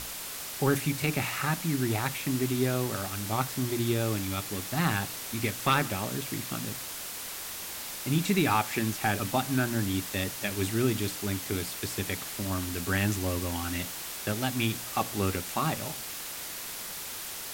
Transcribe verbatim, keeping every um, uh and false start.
Or if you take a happy reaction video or unboxing video and you upload that, you get five dollars refunded. And each of the options had a button underneath it that was really just linked to a specific form, the brand's logo on it, that let me upload a file.